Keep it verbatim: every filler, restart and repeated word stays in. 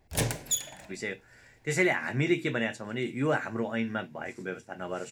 विषय। त्यसैले हामीले के भनेका छौँ भने यो हाम्रो ऐनमा भएको व्यवस्था नभएर